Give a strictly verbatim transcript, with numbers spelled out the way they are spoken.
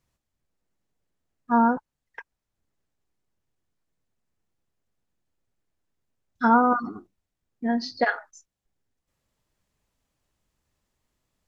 好，哦，原来是这样。